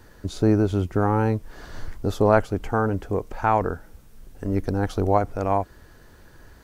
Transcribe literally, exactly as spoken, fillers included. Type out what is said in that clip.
See, this is drying. This will actually turn into a powder, and you can actually wipe that off.